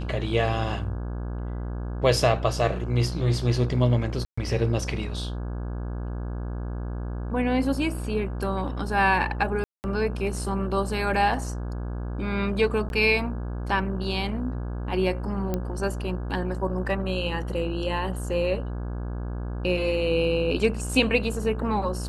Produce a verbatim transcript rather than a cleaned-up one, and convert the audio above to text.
dedicaría pues a pasar mis, mis, mis últimos momentos con mis seres más queridos. Bueno, eso sí es cierto. O sea, aprovechando de que son doce horas, mmm, yo creo que también haría como cosas que a lo mejor nunca me atreví a hacer. Eh, yo siempre quise hacer como